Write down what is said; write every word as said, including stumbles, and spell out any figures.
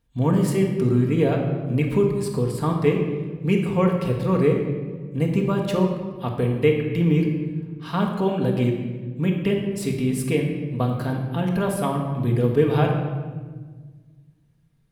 ᱢᱚᱬᱮ ᱥᱮ ᱛᱩᱨᱩᱭ ᱨᱮᱭᱟᱜ ᱱᱤᱯᱷᱩᱴ ᱥᱠᱳᱨ ᱥᱟᱣᱛᱮ ᱢᱤᱫᱦᱚᱲ ᱠᱷᱮᱛᱨᱚ ᱨᱮ ᱱᱮᱛᱤᱵᱟᱪᱚᱠ ᱟᱯᱮᱱᱰᱮᱠᱴᱤᱢᱤᱨ ᱦᱟᱨ ᱠᱚᱢ ᱞᱟᱹᱜᱤᱫ ᱢᱤᱫᱴᱮᱱ ᱥᱤᱴᱤ ᱥᱠᱮᱱ ᱵᱟᱝᱠᱷᱟᱱ ᱟᱞᱴᱨᱟᱥᱟᱣᱩᱱᱰ ᱵᱤᱰᱟᱹᱣ ᱵᱮᱣᱦᱟᱨ